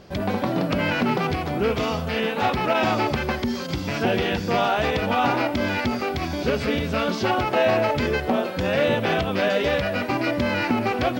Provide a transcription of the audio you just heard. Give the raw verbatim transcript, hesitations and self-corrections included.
Le vent et la fleur, ça vient toi et moi. Je suis enchanté, émerveillé. Comme